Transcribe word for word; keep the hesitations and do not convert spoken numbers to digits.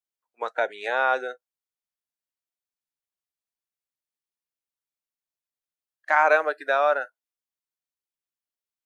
uma caminhada. Caramba, que da hora!